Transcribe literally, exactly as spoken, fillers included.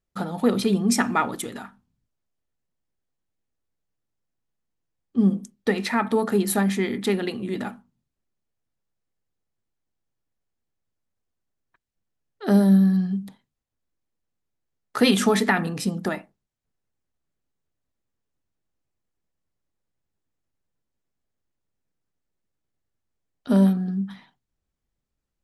可能会有些影响吧，我觉得。嗯，对，差不多可以算是这个领域的。嗯，可以说是大明星，对。嗯，